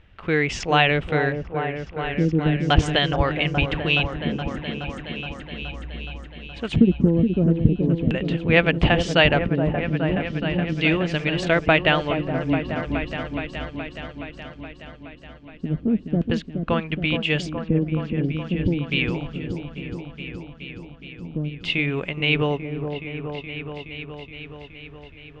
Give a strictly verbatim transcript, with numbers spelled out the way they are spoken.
query slider for less than or in between. So it's pretty cool. Let's go ahead and take a look at it. We have a test site up. What I'm going to do is I'm going to start by downloading. The first step is going to be just view to enable